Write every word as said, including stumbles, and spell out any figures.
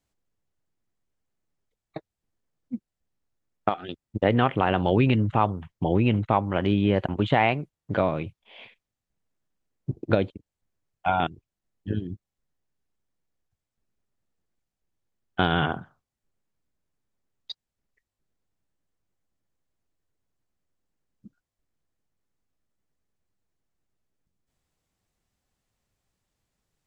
Rồi, để nốt lại là Mũi Nghinh Phong. Mũi Nghinh Phong là đi tầm buổi sáng. Rồi, rồi. À, ừ, à,